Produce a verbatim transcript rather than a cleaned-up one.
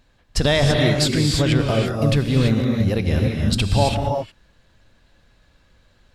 Today I had the extreme pleasure of interviewing, yet again, Mister Paul